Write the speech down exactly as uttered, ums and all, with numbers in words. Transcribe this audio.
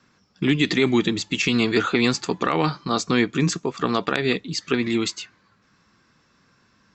Люди требуют обеспечения верховенства права на основе принципов равноправия и справедливости.